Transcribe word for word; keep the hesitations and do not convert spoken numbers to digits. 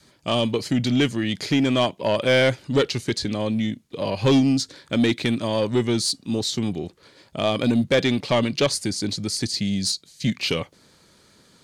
um, but through delivery, cleaning up our air, retrofitting our new our homes, and making our rivers more swimmable, um, and embedding climate justice into the city's future.